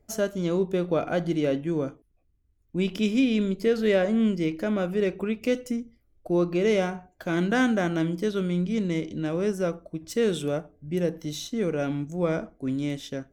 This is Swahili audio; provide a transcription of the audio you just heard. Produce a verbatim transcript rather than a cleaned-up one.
shati nyeupe kwa ajili ya jua. Wiki hii michezo ya nje kama vile kriketi, kuogelea, kandanda na michezo mingine inaweza kuchezwa bila tishio la mvua kunyesha.